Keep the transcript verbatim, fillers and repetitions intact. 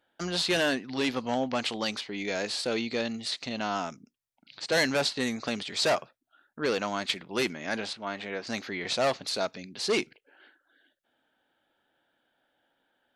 I'm just gonna leave a whole bunch of links for you guys, so you guys can um, start investigating claims yourself. I really don't want you to believe me. I just want you to think for yourself and stop being deceived.